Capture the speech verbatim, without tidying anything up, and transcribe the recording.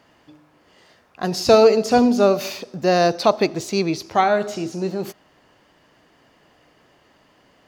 And so in terms of the topic, the series, priorities moving forward,